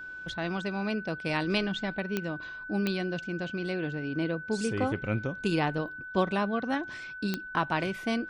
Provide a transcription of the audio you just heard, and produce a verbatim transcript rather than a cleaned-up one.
Pues sabemos de momento que al menos se ha perdido un millón doscientos mil euros de dinero público tirado por la borda y aparecen